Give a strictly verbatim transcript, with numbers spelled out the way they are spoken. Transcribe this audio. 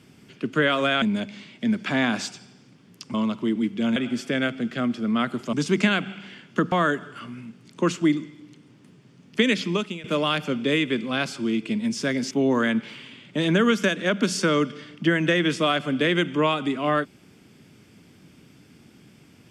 to pray out loud in the in the past, like we, we've done. You can stand up and come to the microphone. As we kind of prepare, um, of course, we finished looking at the life of David last week in, in Second four, and and there was that episode during David's life when David brought the ark